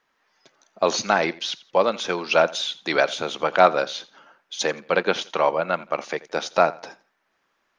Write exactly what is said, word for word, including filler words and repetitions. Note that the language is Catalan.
Els naips poden ser usats diverses vegades, sempre que es troben en perfecte estat.